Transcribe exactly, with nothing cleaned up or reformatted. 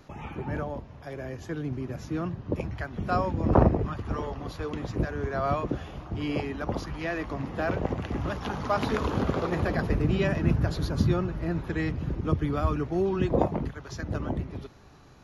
Primero, agradecer la invitación, encantado con nuestro Museo Universitario de Grabado y la posibilidad de contar nuestro espacio con esta cafetería, en esta asociación entre lo privado y lo público que representa nuestra institución.